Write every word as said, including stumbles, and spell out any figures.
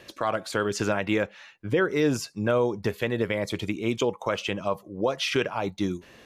product, services, an idea, there is no definitive answer to the age-old question of what should I do?